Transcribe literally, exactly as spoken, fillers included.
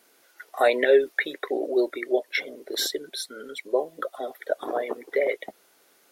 I know people will be watching The Simpsons long after I am dead.